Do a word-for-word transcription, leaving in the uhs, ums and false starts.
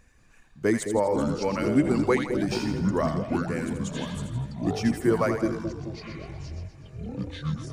Baseball is going on. We've been waiting for this shoe to drop. Dance with Swanson. Did you feel like this?